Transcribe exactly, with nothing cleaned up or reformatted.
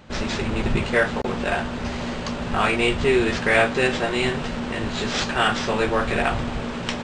So you need to be careful with that. All you need to do is grab this onion and just kind of slowly work it out.